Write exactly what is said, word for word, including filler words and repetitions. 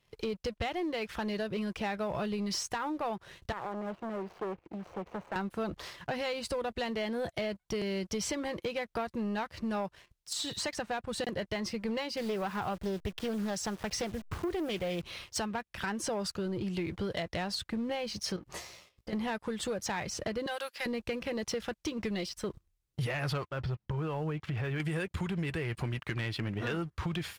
et debatindlæg fra netop Ingrid Kjærgaard og Lene Stavngård, der er nationalchef i Sex og Samfund. Og her i stod der blandt andet, at øh, det simpelthen ikke er godt nok, når seksogfyrre procent af danske gymnasieelever har oplevet begivenheder som for eksempel puttemiddag, som var grænseoverskridende i løbet af deres gymnasietid. Den her kultur, Theis, er det noget, du kan genkende til fra din gymnasietid? Ja, altså, altså både og ikke. Vi havde jo vi havde ikke puttemiddag på mit gymnasie, men vi ja. havde putte,